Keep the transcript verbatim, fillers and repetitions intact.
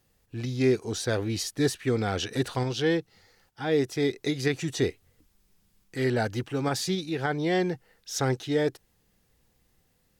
lié au service d'espionnage étranger a été exécuté. Et la diplomatie iranienne s'inquiète